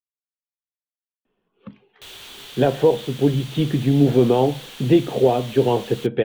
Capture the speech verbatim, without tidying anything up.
La force politique du mouvement décroît durant cette période.